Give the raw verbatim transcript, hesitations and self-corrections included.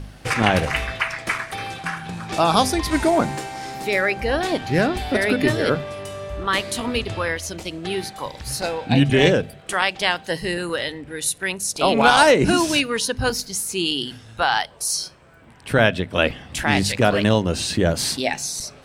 Snyder. Uh, how's things been going? Very good. Yeah, that's Very good, good to hear. Mike told me to wear something musical, so you I did. dragged out The Who and Bruce Springsteen. Oh, wow. Nice. Who we were supposed to see, but... Tragically. Tragically. He's got an illness, yes. Yes.